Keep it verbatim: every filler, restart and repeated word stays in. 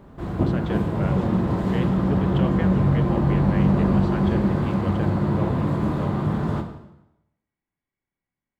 massage chân và cái việc cho phép dùng cái mỏ biển này để massage chân thì khi có chân có